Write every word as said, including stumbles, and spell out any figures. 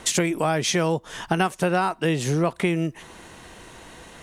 Streetwise Show, and after that there's Rocking